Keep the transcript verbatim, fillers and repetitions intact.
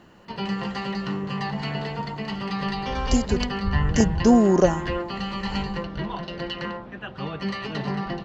Ты тут, ты дура.